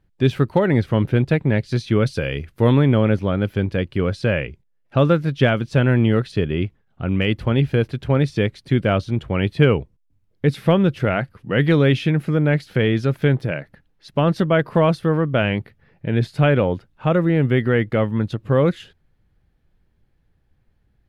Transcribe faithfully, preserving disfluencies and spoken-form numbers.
This recording is from FinTech Nexus U S A, formerly known as London FinTech U S A, held at the Javits Center in New York City on May twenty-fifth to twenty-sixth, two thousand twenty-two. It's from the track Regulation for the Next Phase of FinTech, sponsored by Cross River Bank, and is titled How to Reinvigorate Government's Approach